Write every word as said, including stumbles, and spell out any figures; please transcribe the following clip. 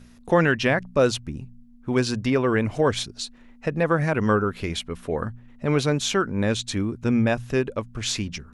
Coroner Jack Busby, who was a dealer in horses, had never had a murder case before and was uncertain as to the method of procedure.